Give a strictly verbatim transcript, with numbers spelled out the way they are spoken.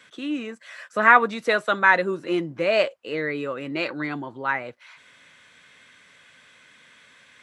kids. So how would you tell somebody who's in that area or in that realm of life